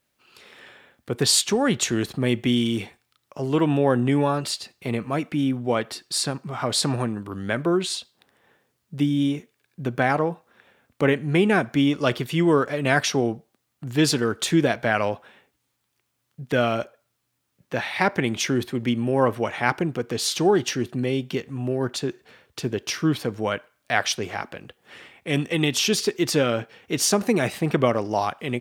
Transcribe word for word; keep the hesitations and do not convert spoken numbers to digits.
But the story truth may be a little more nuanced, and it might be what some how someone remembers the the battle, but it may not be like if you were an actual visitor to that battle, the the happening truth would be more of what happened, but the story truth may get more to to the truth of what actually happened. And and it's just it's a it's something I think about a lot, and it